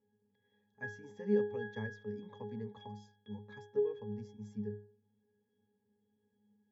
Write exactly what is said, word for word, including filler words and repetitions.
I sincerely apologise for the inconvenience caused to our customer from this incident.